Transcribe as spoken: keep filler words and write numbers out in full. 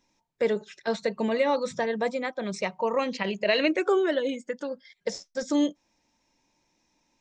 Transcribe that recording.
Pero a usted cómo le va a gustar el vallenato, no sea corroncha, literalmente como me lo dijiste tú. Esto es un